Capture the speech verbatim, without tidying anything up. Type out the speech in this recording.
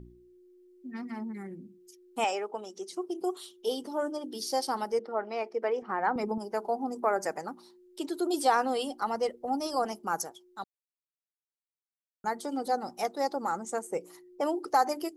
হুম হুম হুম। হ্যাঁ, এরকমই কিছু, কিন্তু এই ধরনের বিশ্বাস আমাদের ধর্মে একেবারেই হারাম এবং এটা কখনোই করা যাবে না। কিন্তু তুমি জানোই আমাদের অনেক অনেক মাজার, আমার জন্য জানো এত এত মানুষ আছে এবং তাদেরকে